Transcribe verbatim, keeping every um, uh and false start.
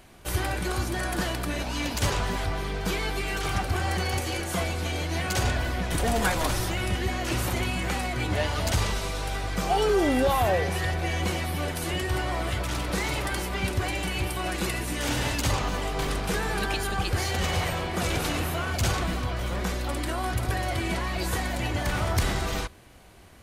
Oh my god. Oh wow.